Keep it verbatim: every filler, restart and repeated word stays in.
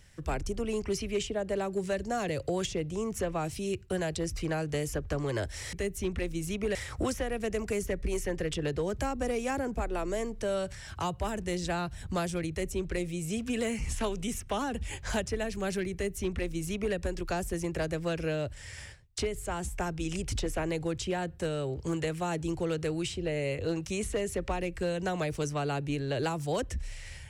partidului, inclusiv ieșirea de la guvernare. O ședință va fi în acest final de săptămână. Puteți imprevizibile. U S R vedem că este prins între cele două tabere, iar în Parlament apar deja majorități imprevizibile sau dispar aceleași majorități imprevizibile, pentru că astăzi, într-adevăr, ce s-a stabilit, ce s-a negociat undeva dincolo de ușile închise, se pare că n-a mai fost valabil la vot.